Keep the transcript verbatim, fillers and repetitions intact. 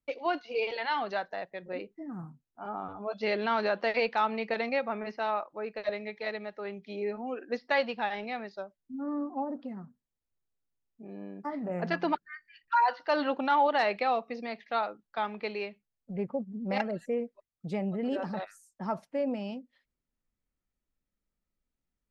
वो झेलना हो जाता है फिर भाई। अच्छा। हाँ, वो झेलना हो जाता है कि ये काम नहीं करेंगे, अब हमेशा वही करेंगे कि अरे मैं तो इनकी ये हूँ, रिश्ता ही दिखाएंगे हमेशा। हाँ और क्या। हम्म। हद है अच्छा, भाई। तुम्हारा आजकल रुकना हो रहा है क्या ऑफिस में एक्स्ट्रा काम के लिए? देखो या मैं वैसे हो जनरली जाता है? हफ्ते में